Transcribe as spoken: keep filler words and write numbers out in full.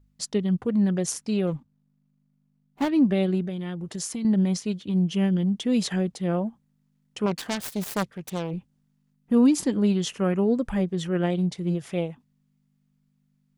stood and put in the Bastille. Having barely been able to send a message in German to his hotel to a trusted secretary, who instantly destroyed all the papers relating to the affair.